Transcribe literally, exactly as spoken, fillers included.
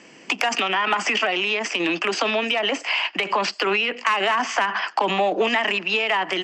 no nada más israelíes, sino incluso mundiales, de construir a Gaza como una riviera del